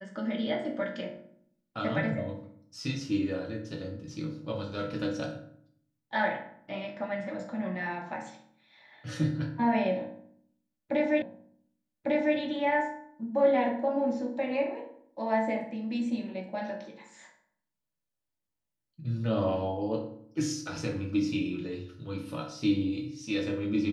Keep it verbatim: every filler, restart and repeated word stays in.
escogerías y por qué? ¿Te Ah, parece? no. Sí, sí, dale, excelente. Sí, vamos a ver qué tal sale. A ver, eh, comencemos con una fácil. A ver, prefer- ¿preferirías volar como un superhéroe o hacerte invisible cuando quieras? No, es hacerme invisible, muy fácil. Sí, sí, hacerme invisible